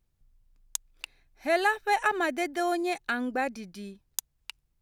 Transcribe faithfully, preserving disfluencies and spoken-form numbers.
Hɛ la ƒe amadedewo nye aŋgbaɖiɖi.